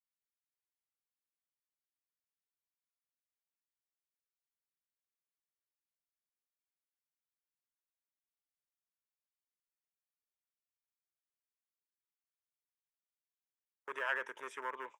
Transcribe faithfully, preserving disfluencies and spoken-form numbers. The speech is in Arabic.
ودي حاجة تتنسي برضه؟